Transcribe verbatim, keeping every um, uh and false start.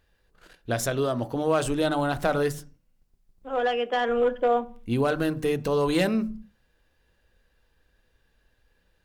La saludamos. ¿Cómo va, Juliana? Buenas tardes. Hola, ¿qué tal? Un gusto. Igualmente, ¿todo bien?